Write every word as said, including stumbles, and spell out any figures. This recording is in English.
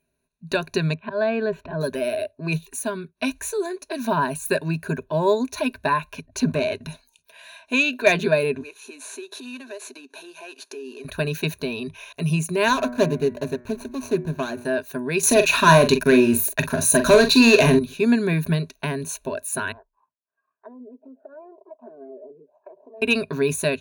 Doctor Michele La Stella there with some excellent advice that we could all take back to bed. He graduated with his C Q University P H D in twenty fifteen, and he's now accredited as a principal supervisor for research higher degrees across psychology and human movement and sports science. And you can find Michele and his fascinating research